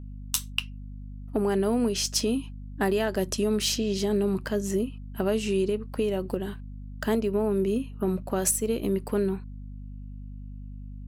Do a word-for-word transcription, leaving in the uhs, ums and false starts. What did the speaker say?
Omwana w'omwishiki ari hagati y'omushaija n'omukazi abajwire ebikwiragura kandi bombi bamukwasire emikono.